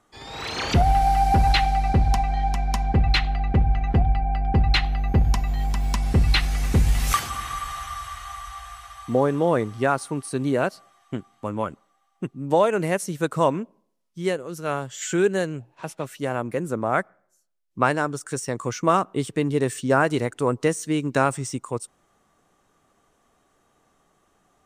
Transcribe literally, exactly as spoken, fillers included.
Moin, moin. Ja, es funktioniert. Hm, moin, moin. Moin und herzlich willkommen hier in unserer schönen Hasbach-Filiale am Gänsemarkt. Mein Name ist Christian Kuschma. Ich bin hier der Filialdirektor und deswegen darf ich Sie kurz